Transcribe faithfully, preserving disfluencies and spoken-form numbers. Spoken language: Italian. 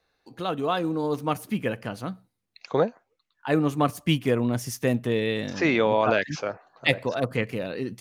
Claudio, hai uno smart speaker a casa? Come? Hai uno smart speaker, un assistente Sì, ho Alexa. Alexa. Ecco, okay, okay.